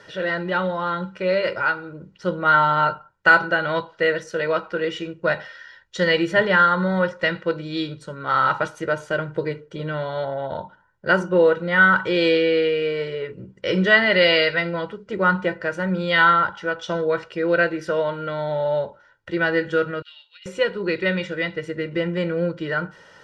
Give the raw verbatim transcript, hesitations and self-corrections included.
Ce ne andiamo anche, a, insomma, tarda notte, verso le quattro o le cinque ce ne risaliamo, il tempo di, insomma, farsi passare un pochettino la sbornia e, e in genere vengono tutti quanti a casa mia, ci facciamo qualche ora di sonno prima del giorno dopo. E sia tu che i tuoi amici ovviamente siete benvenuti, tanto